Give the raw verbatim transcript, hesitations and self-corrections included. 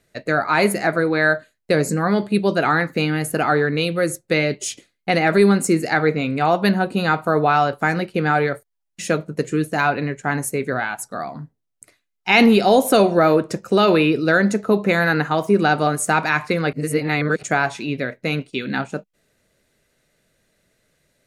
There are eyes everywhere. There's normal people that aren't famous, that are your neighbor's bitch, and everyone sees everything. Y'all have been hooking up for a while. It finally came out. You're shook that the truth's out, and you're trying to save your ass, girl. And he also wrote to Khloe, learn to co-parent on a healthy level and stop acting like this is trash either. Thank you. Now shut